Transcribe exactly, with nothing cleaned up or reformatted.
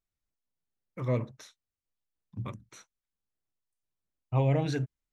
غلط. غلط. هو رمز